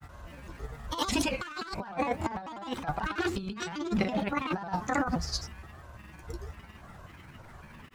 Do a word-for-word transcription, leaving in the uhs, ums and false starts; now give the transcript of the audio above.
Ese de recuerda a todos.